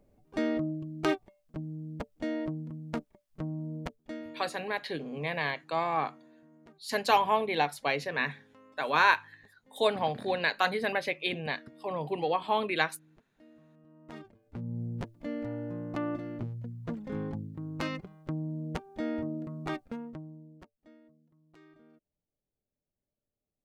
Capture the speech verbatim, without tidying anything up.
พอฉันมาถึงเนี่ยนะก็ฉันจองห้องดีลักซ์ไว้ใช่ไหมแต่ว่าคนของคุณน่ะตอนที่ฉันมาเช็คอินน่ะคนของคุณบอกว่าห้องดีลักซ์